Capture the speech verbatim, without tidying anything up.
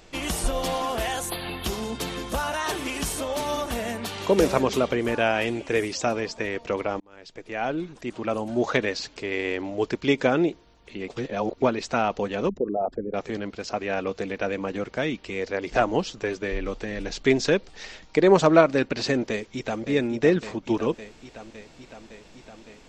Comenzamos la primera entrevista de este programa especial titulado Mujeres que multiplican, y al cual está apoyado por la Federación Empresarial Hotelera de Mallorca y que realizamos desde el Hotel Sprinsep. Queremos hablar del presente y también del futuro